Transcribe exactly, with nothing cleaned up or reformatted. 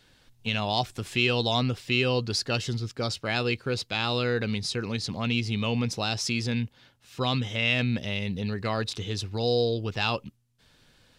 you know, off the field, on the field, discussions with Gus Bradley, Chris Ballard. I mean, certainly some uneasy moments last season from him and in regards to his role without